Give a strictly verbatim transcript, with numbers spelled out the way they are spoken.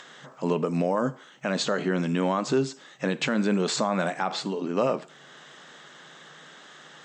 a little bit more, and I start hearing the nuances, and it turns into a song that I absolutely love.